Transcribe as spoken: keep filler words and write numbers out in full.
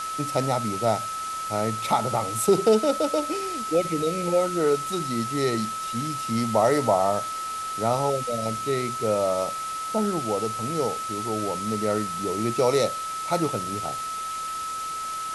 去参加比赛，还差着档次。我只能说是自己去骑一骑，玩一玩儿。然后呢，这个，但是我的朋友，比如说我们那边儿有一个教练，他就很厉害。